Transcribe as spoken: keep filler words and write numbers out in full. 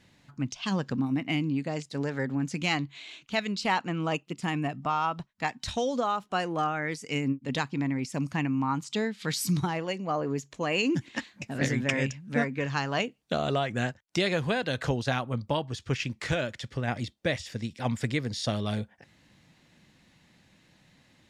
Metallica moment, and you guys delivered once again. Kevin Chapman liked the time that Bob got told off by Lars in the documentary Some Kind of Monster for smiling while he was playing. That was very a very, good. very good highlight. I like that. Diego Huerta calls out when Bob was pushing Kirk to pull out his best for the Unforgiven solo.